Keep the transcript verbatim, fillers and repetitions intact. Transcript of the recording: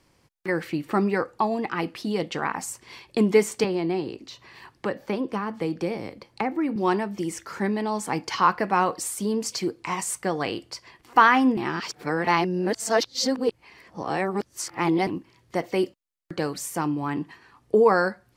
from your own I P address in this day and age. But thank God they did. Every one of these criminals I talk about seems to escalate. Find that they overdose someone or